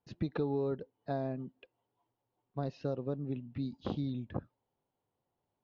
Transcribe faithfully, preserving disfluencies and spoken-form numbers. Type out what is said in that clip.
Speak a word, and my servant will be healed.